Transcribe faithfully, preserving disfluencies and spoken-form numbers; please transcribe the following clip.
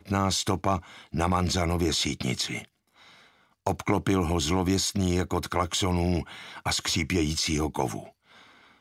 špatná stopa na Manzanově sítnici. Obklopil ho zlověstný jekot klaxonů a skřípějícího kovu.